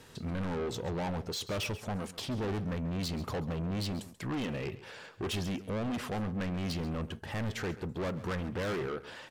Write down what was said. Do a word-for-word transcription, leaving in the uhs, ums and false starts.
minerals along with a special form of chelated magnesium called magnesium threonate, which is the only form of magnesium known to penetrate the blood-brain barrier